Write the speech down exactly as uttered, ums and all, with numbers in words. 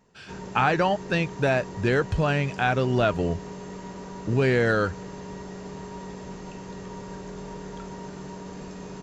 I don't think that they're playing at a level where